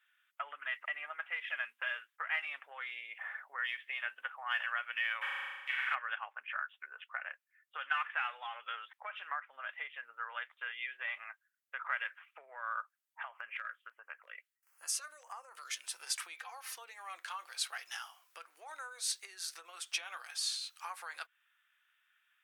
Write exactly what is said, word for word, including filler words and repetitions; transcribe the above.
eliminates any limitation and says for any employee where you've seen a decline in revenue, you can cover the health insurance through this credit. So it knocks out a lot of those question marks and limitations as it relates to using the credit for health insurance specifically. Several other versions of this tweak are floating around Congress right now, but Warner's is the most generous, offering up